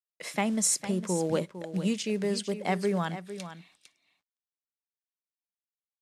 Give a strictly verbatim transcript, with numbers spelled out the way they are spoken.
famous people, with YouTubers, with everyone.